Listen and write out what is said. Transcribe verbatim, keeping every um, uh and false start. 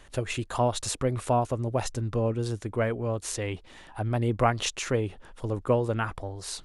So she caused to spring forth on the western borders of the great world sea a many-branched tree full of golden apples.